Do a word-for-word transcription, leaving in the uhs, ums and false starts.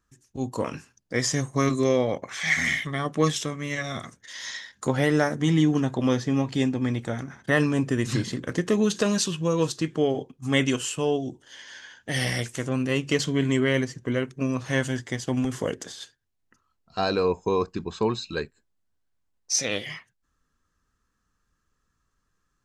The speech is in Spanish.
Wukong. Ese juego me ha puesto a mí a coger la mil y una, como decimos aquí en Dominicana. Realmente difícil. ¿A ti te gustan esos juegos tipo medio soul, eh, que donde hay que subir niveles y pelear con unos jefes que son muy fuertes? A los juegos tipo Souls-like. Sí.